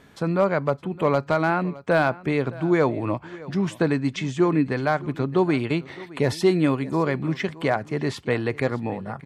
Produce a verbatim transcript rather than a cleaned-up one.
Sampdoria ha battuto l'Atalanta per due a uno, giuste le decisioni dell'arbitro Doveri che assegna un rigore ai blucerchiati ed espelle Carmona.